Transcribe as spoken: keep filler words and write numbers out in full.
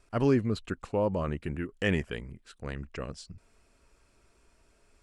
I believe Mister Clawbonny can do anything, exclaimed Johnson.